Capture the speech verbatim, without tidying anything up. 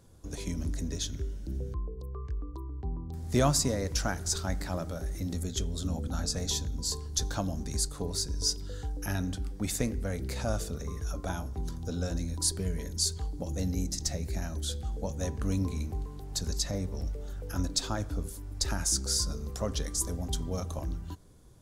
the human condition. The R C A attracts high-caliber individuals and organisations to come on these courses, and we think very carefully about the learning experience, what they need to take out, what they're bringing to the table, and the type of tasks and projects they want to work on.